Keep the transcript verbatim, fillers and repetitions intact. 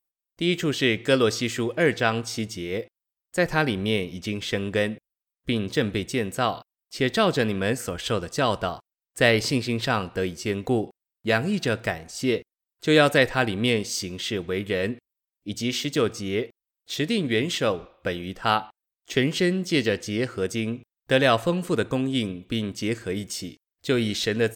第一处是哥罗西书二章七节，在他里面已经生根，并正被建造，且照着你们所受的教导，在信心上得以坚固，洋溢着感谢，就要在他里面行事为人。以及十九节，持定元首本于他，全身借着结合经得了丰富的供应，并结合一起，就以神的